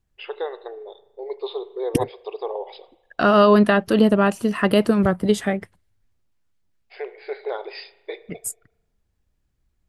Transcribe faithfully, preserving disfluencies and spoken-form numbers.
مش فاكر، انا كان امي اتصلت بيا باين في اضطريت اروح صح. اه، وانت قعدت تقولي هتبعتلي الحاجات وما بعتليش حاجه. معلش.